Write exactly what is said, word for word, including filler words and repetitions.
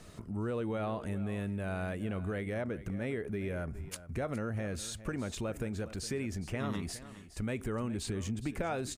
really well, and then uh, you know, Greg Abbott, the mayor, the uh, governor, has pretty much left things up to cities and counties to make their own decisions, because